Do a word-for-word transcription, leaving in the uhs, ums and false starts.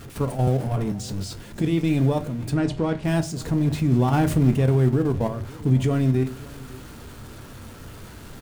for all audiences. Good evening and welcome. Tonight's broadcast is coming to you live from the Getaway River Bar. We'll be joining the